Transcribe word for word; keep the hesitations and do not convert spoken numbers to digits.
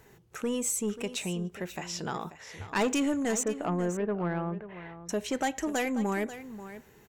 please seek a trained professional. I do hypnosis all over the world. So if you'd like to learn more